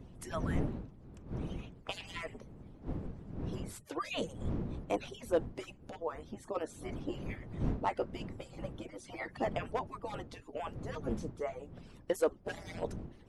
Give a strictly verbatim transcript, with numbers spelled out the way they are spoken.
Dylan, and he's three, and he's a big boy. He's going to sit here like a big man and get his hair cut. And what we're going to do on Dylan today is a bald